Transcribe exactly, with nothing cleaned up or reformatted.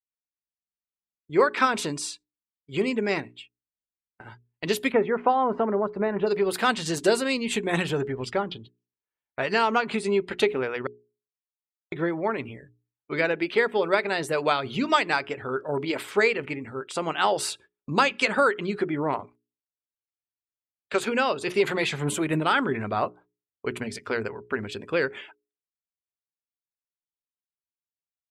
Your conscience, you need to manage. Uh, and just because you're following someone who wants to manage other people's consciences doesn't mean you should manage other people's consciences. Right? Now, I'm not accusing you particularly. Right? A great warning here. We got to be careful and recognize that while you might not get hurt or be afraid of getting hurt, someone else might get hurt and you could be wrong. Because who knows if the information from Sweden that I'm reading about, which makes it clear that we're pretty much in the clear,